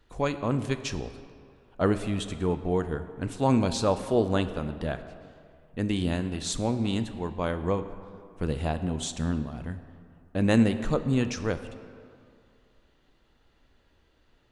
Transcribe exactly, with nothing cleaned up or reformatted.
Quite unvictualed, I refused to go aboard her and flung myself full length on the deck. In the end, they swung me into her by a rope, for they had no stern ladder, and then they cut me adrift.